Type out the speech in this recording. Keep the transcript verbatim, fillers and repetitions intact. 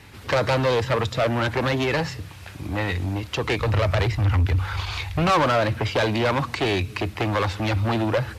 tratando de desabrocharme una cremallera, me, me choqué contra la pared y se me rompió. No hago nada en especial, digamos que, que tengo las uñas muy duras,